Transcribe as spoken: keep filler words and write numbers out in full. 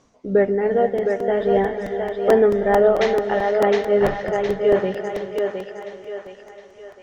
Bernardo de Sarriá fue nombrado alcaide del castillo de